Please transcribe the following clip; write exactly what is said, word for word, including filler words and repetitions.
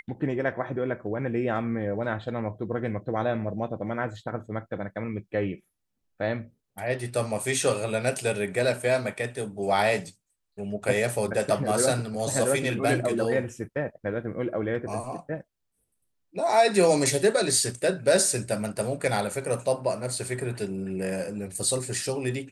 ممكن يجي لك واحد يقول لك هو انا ليه يا عم، وانا عشان انا مكتوب راجل مكتوب عليا مرمطه، طب ما انا عايز اشتغل في مكتب انا كمان متكيف. فاهم؟ عادي، طب ما في شغلانات للرجاله فيها مكاتب وعادي بس ومكيفه وده، بس طب احنا دلوقتي مثلا بس احنا موظفين دلوقتي بنقول البنك الاولويه دول. للستات، احنا دلوقتي بنقول الاولويه تبقى اه للستات. لا عادي، هو مش هتبقى للستات بس، انت ما انت ممكن على فكره تطبق نفس فكره ال- الانفصال في الشغل دي.